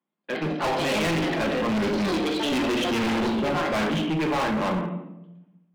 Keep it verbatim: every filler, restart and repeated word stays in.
Es ist auch mehr Ehrlichkeit vonnöten. Schließlich stehen in Russland zwei wichtige Wahlen an.